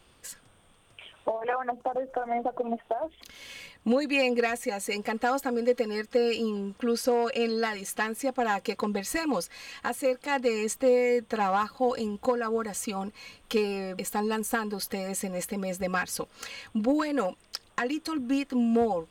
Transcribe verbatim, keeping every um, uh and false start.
Hola, buenas tardes, Carmenza, ¿cómo estás? Muy bien, gracias. Encantados también de tenerte incluso en la distancia para que conversemos acerca de este trabajo en colaboración que están lanzando ustedes en este mes de marzo. Bueno, A Little Bit More,